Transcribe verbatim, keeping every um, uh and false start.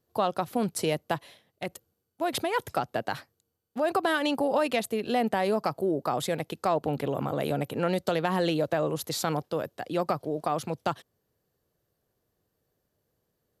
pakko alkaa funtsia, että, että voinko mä jatkaa tätä? Voinko mä niin kuin oikeasti lentää joka kuukausi jonnekin kaupunkilomalle jonnekin? No nyt oli vähän liioitellusti sanottu, että joka kuukausi, mutta